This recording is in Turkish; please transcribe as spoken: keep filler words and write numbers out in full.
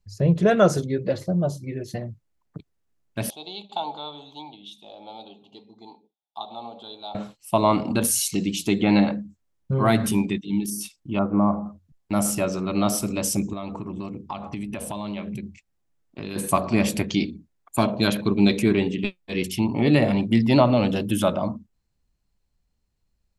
Seninkiler nasıl gidiyor? Dersler nasıl gidiyor senin? Dersleri iyi kanka, bildiğin gibi işte Mehmet Hoca bugün Adnan Hoca'yla falan ders işledik işte gene Hmm. writing dediğimiz yazma nasıl yazılır, nasıl lesson plan kurulur, aktivite falan yaptık. Ee, farklı yaştaki farklı yaş grubundaki öğrenciler için öyle yani bildiğin Adnan Hoca düz adam.